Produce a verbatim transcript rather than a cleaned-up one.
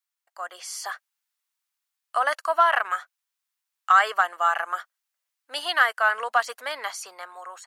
Kodissa. Oletko varma? Aivan varma. Mihin aikaan lupasit mennä sinne, Murus?